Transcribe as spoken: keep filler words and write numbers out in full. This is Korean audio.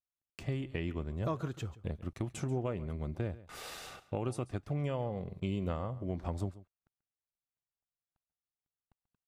케이에이거든요. 아, 그렇죠. 네, 그렇게 호출보가 있는 건데, 어, 그래서 대통령이나 혹은 방송